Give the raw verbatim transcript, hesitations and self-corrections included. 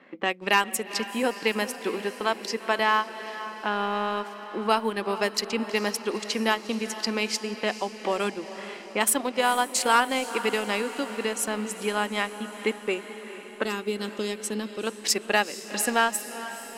tak v rámci třetího trimestru už docela připadá v úvahu, nebo ve třetím trimestru už čím dál tím víc přemýšlíte o porodu. Já jsem udělala článek i video na YouTube, kde jsem sdílela nějaký tipy právě na to, jak se na porod připravit. Prosím vás,